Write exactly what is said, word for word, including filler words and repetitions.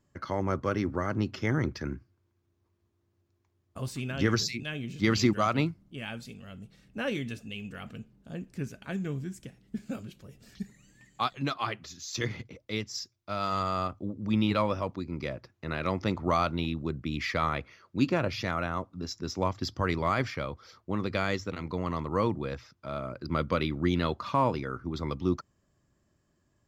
I call my buddy Rodney Carrington. Oh, see now. Do you ever just, see? Now you're just do you ever see dropping. Rodney? Yeah, I've seen Rodney. Now you're just name dropping because I, I know this guy. I'm just playing. uh, no, I. It's uh, we need all the help we can get, and I don't think Rodney would be shy. We got to shout out this this Loftus Party live show. One of the guys that I'm going on the road with uh, is my buddy Reno Collier, who was on the Blue